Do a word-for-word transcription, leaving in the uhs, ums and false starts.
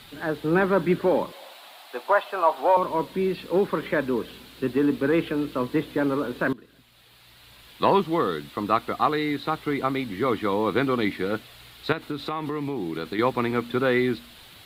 As never before, the question of war or peace overshadows the deliberations of this General Assembly. Those words from Doctor Ali Satri Amid Jojo of Indonesia set the somber mood at the opening of today's